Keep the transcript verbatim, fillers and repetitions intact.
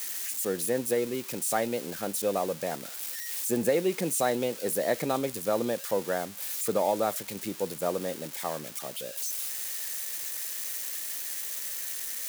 for Zenzele Consignment in Huntsville, Alabama. Zenzele Consignment is the economic development program for the All African People Development and Empowerment Project.